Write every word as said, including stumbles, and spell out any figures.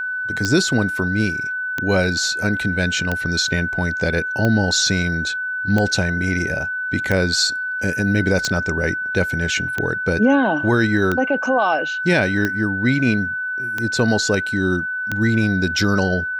because this one for me was unconventional from the standpoint that it almost seemed multimedia, because, and maybe that's not the right definition for it, but yeah, where you're like a collage. Yeah, you're you're reading. It's almost like you're reading the journal